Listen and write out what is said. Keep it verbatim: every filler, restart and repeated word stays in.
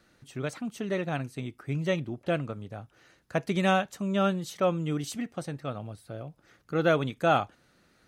주가 창출될 가능성이 굉장히 높다는 겁니다. 가뜩이나 청년 실업률이 십일 퍼센트가 넘었어요. 그러다 보니까